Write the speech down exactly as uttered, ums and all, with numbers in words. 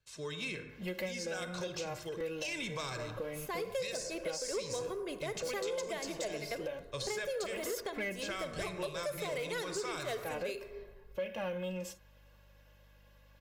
for a year. He's not coaching for anybody. This season in twenty twenty-two of September, Sean Payton will not be on one side. Right, I mean.